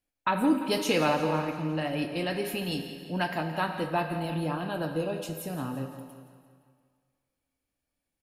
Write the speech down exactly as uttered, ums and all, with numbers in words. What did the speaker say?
A Wood piaceva lavorare con lei e la definì una cantante wagneriana davvero eccezionale.